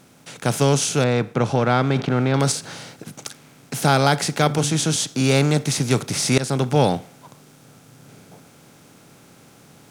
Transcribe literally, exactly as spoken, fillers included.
καθώς ε, προχωράμε, η κοινωνία μας θα αλλάξει κάπως ίσως η έννοια της ιδιοκτησίας, να το πω.